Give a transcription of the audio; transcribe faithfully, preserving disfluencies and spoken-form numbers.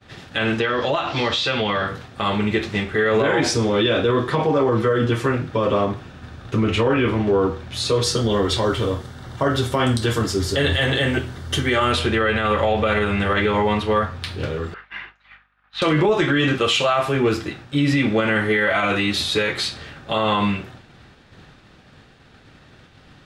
And they're a lot more similar um, when you get to the Imperial level. Very similar, yeah. There were a couple that were very different, but um, the majority of them were so similar it was hard to hard to find differences. And, and and to be honest with you right now, they're all better than the regular ones were. Yeah, they were. So we both agreed that the Schlafly was the easy winner here out of these six. Um,